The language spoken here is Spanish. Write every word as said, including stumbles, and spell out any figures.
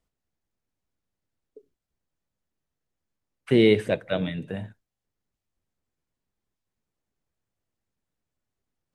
Sí, exactamente.